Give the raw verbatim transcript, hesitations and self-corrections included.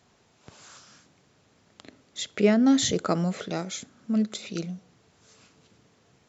шпионаж и камуфляж мультфильм